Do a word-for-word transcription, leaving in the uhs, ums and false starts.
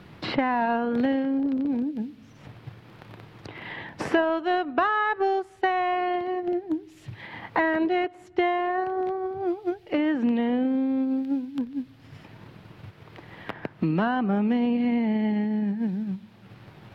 shall lose. So the Bible says, and it still is news. Mama may have